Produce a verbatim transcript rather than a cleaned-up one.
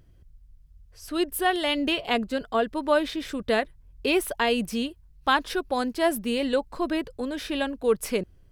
সুইৎজারল্যাণ্ডে একজন অল্পবয়সী shooter SIG পাঁচশো পঞ্চাশ দিয়ে লক্ষ্যভেদ অনুশীলন করছেন।